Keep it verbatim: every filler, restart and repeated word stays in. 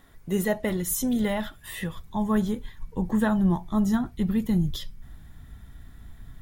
Des appels similaires furent envoyés aux gouvernements indien et britannique.